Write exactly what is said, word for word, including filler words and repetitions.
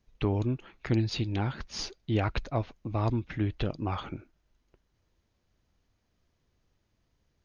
Dort können sie nachts Jagd auf Warmblüter machen.